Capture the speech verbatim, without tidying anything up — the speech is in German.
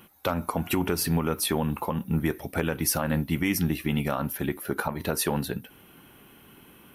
Dank Computersimulationen konnten wir Propeller designen, die wesentlich weniger anfällig für Kavitation sind.